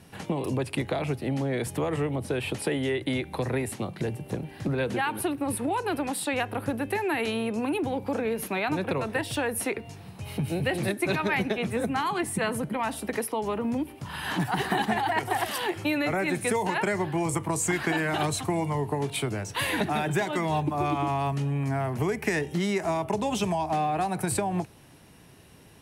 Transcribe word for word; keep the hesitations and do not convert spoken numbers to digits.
Ну, батьки кажуть, і ми стверджуємо це, що це є і корисно для дитини. Для дитини. Я абсолютно згодна, тому що я трохи дитина, і мені було корисно. Я, наприклад, дещо ці... Дещо цікавеньке дізналися, зокрема, що таке слово «ремув». І не раді цього це. Треба було запросити школу наукових чудес. Дякую вам велике. І продовжимо ранок на сьомому.